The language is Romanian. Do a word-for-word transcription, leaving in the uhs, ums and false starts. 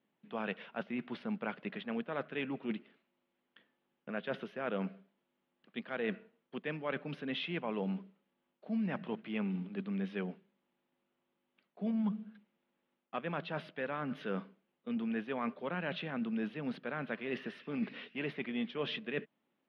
ar trebui pusă în practică. Și ne-am uitat la trei lucruri în această seară prin care putem oarecum să ne și evaluăm. Cum ne apropiem de Dumnezeu? Cum avem acea speranță în Dumnezeu, ancorarea aceea în Dumnezeu, în speranța că El este sfânt, El este credincios și drept,